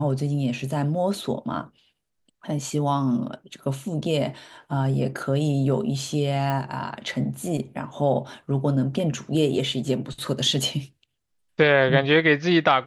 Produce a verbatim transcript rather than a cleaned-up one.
我最近也是在摸索嘛，很希望这个副业啊、也可以有一些啊、成绩，然后如果能变主业，也是一件不错的事情。对，感觉给自己打